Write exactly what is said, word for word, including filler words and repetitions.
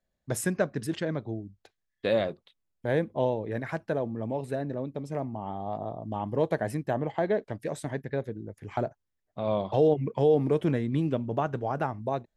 بس انت ما بتبذلش اي مجهود. قاعد. فاهم؟ اه يعني حتى لو لا مؤاخذه، يعني لو انت مثلا مع مع مراتك عايزين تعملوا حاجه، كان في اصلا حته كده في ال- في الحلقه، اه. هو هو ومراته نايمين جنب بعض بعاد عن بعض